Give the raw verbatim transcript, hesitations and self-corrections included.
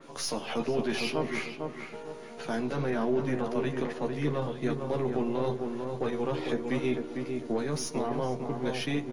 أقصى حدود الشر، فعندما يعود إلى طريق الفضيلة يقبله الله ويرحب به ويصنع معه كل شيء.